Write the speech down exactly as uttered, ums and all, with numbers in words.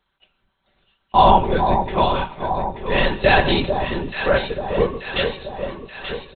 All music, and that is impressive.